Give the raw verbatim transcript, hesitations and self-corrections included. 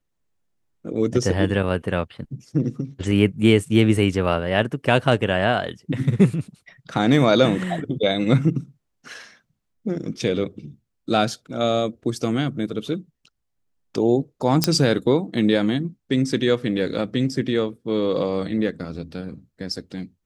वो तो अच्छा, सही हैदराबाद तेरा ऑप्शन। है। अच्छा, ये ये ये भी सही जवाब है यार। तू क्या खा कर आया आज? खाने वाला हूँ, खा के आऊंगा। चलो, लास्ट पूछता हूँ मैं अपनी तरफ से। तो कौन से शहर को इंडिया में pink city of India pink city of India कहा जाता है, कह सकते हैं?